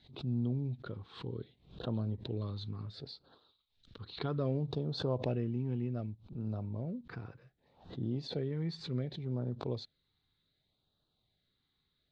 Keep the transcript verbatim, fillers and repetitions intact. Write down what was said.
que nunca foi para manipular as massas. Porque cada um tem o seu aparelhinho ali na, na mão, cara. E isso aí é um instrumento de manipulação.